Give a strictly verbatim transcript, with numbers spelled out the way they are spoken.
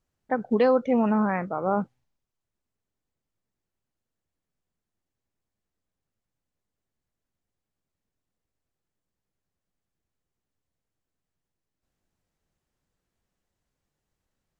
টা ঘুরে ওঠে মনে হয় বাবা।